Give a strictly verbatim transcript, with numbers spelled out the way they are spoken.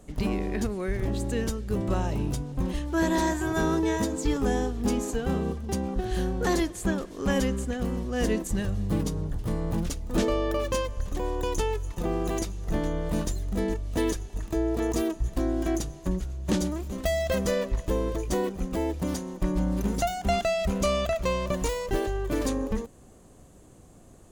Dear, we're still goodbye, but as long as you love me so, let it snow, let it snow, let it snow.